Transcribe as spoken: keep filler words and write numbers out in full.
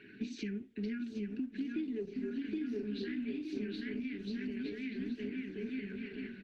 Bien, bien, bien. Complétez le complétez le jamais, sans jamais, jamais, jamais, jamais.